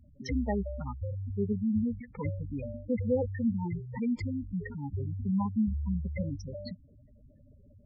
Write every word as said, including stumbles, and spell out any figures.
In both artists, with a unique point of view, his work combines painting and carving from modern and the painted.